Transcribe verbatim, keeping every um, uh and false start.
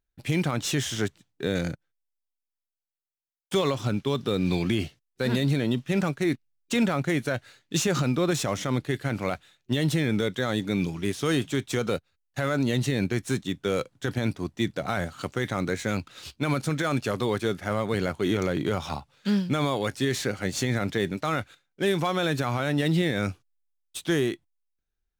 平常其实是呃做了很多的努力，在年轻人、嗯、你平常可以经常可以在一些很多的小事上面可以看出来年轻人的这样一个努力，所以就觉得台湾年轻人对自己的这片土地的爱和非常的深。那么从这样的角度，我觉得台湾未来会越来越好。嗯，那么我其实是很欣赏这一点。当然另一方面来讲，好像年轻人对